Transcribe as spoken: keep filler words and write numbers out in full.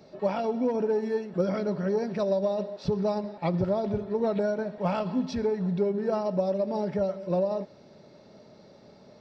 waxaa ugu horeeyay madaxweyne ku-xigeenka labaad Suldaan Cabdiqaadir Luga Dheere waxaa ku jiray gudoomiyaha baarlamaanka labaad